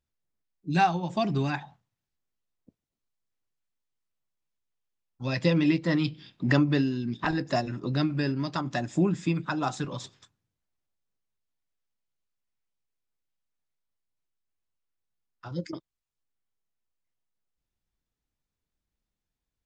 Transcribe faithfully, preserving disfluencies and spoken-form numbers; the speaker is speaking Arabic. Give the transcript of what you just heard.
لا، هو فرد واحد. وهتعمل ايه تاني جنب المحل بتاع ال- جنب المطعم بتاع الفول في محل عصير قصب. هتطلع.